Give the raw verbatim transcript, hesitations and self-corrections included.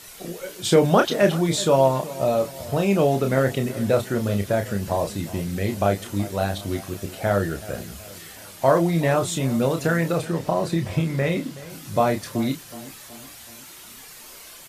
So much as we saw uh, plain old American industrial manufacturing policy being made by tweet last week with the carrier thing, are we now seeing military industrial policy being made by tweet?